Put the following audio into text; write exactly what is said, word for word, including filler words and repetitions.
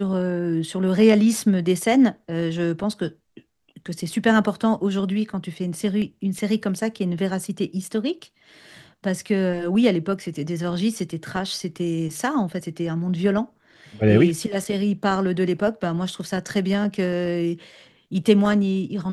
euh, sur le réalisme des scènes. Euh, je pense que, que c'est super important aujourd'hui quand tu fais une série, une série comme ça qui a une véracité historique. Parce que oui, à l'époque, c'était des orgies, c'était trash, c'était ça, en fait, c'était un monde violent. Ouais, Et oui. si la série parle de l'époque, ben, moi, je trouve ça très bien qu'il témoigne, il, il rend